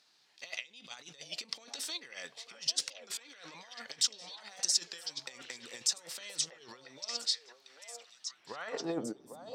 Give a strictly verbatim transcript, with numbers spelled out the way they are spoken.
at anybody that he can point the finger at. He was just pointing the finger at Lamar until Lamar had to sit there and, and, and, and tell fans what it really was. Right?